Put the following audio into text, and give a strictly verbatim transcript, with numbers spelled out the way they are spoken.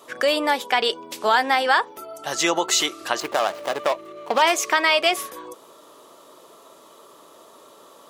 福音の光、ご案内はラジオ牧師梶川光と小林かなえです。